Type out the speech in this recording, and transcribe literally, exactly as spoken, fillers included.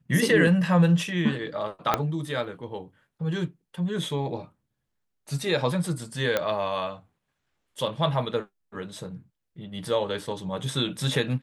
有一些是，人他们去呃打工度假了过后，他们就他们就说哇，直接好像是直接啊、呃转换他们的人生。你你知道我在说什么？就是之前